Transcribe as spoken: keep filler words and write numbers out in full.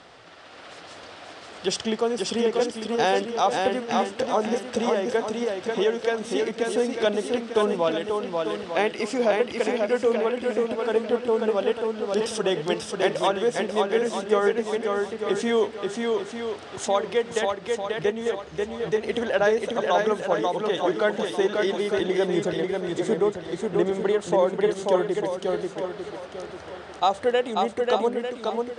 Just click on this three icons, and after you click on this three icon, here you can see it is saying connected Tone Wallet. And if you haven't connected Tone Wallet, you need to connect your Tone Wallet with Fragment. And always remember security. If you if you if you forget that, then you then then it will arise a problem for you. Okay, you can't sell illegal username if you don't if you remember your forget security. After that, you need to come on to come on.